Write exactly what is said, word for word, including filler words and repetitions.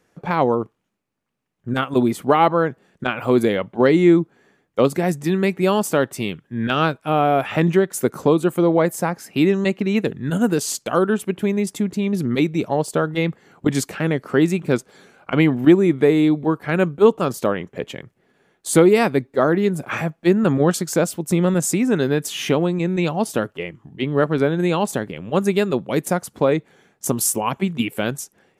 power. Not Luis Robert, not Jose Abreu. Those guys didn't make the All-Star team. Not uh, Hendricks, the closer for the White Sox. He didn't make it either. None of the starters between these two teams made the All-Star game, which is kind of crazy because, I mean, really, they were kind of built on starting pitching. So, yeah, the Guardians have been the more successful team on the season, and it's showing in the All-Star game, being represented in the All-Star game. Once again, the White Sox play some sloppy defense.